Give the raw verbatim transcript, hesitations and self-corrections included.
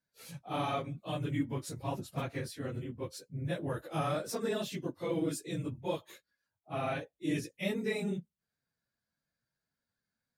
um, on the New Books and Politics podcast here on the New Books Network. Uh, something else you propose in the book uh, is ending